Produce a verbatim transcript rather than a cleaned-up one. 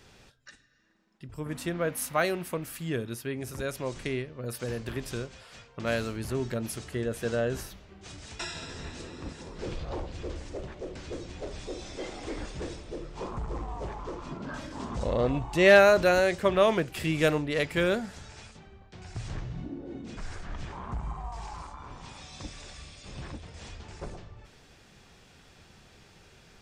Die profitieren bei zwei und von vier. Deswegen ist das erstmal okay, weil das wäre der dritte. Von daher sowieso ganz okay, dass der da ist. Und der, da kommt auch mit Kriegern um die Ecke.